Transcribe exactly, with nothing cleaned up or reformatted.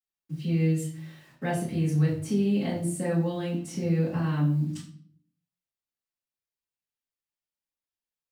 infuse recipes with tea, and so we'll link to um,